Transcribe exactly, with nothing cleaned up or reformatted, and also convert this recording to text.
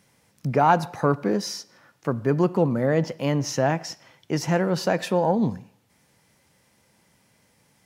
God's purpose for biblical marriage and sex is heterosexual only.